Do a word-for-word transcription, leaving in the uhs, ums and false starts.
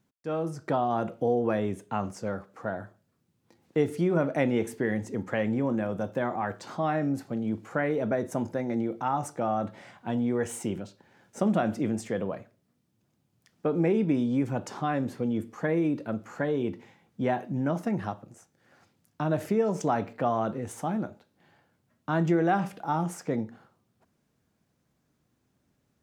Does God always answer prayer? If you have any experience in praying, you will know that there are times when you pray about something and you ask God and you receive it, sometimes even straight away. But maybe you've had times when you've prayed and prayed, yet nothing happens. And it feels like God is silent. And you're left asking,